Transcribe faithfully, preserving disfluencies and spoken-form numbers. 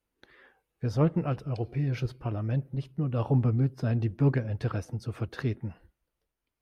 Wir sollten als Europäisches Parlament nicht nur darum bemüht sein, die Bürgerinteressen zu vertreten.